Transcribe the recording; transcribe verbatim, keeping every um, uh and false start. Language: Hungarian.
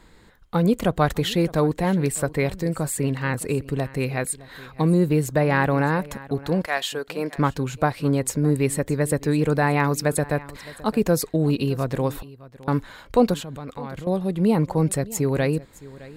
A nyitraparti séta után visszatértünk a színház épületéhez. A művészbejárón át utunk elsőként Matusz Bachynyec művészeti vezető irodájához vezetett, akit az új évadról fogadtam, pontosabban arról, hogy milyen koncepcióra épül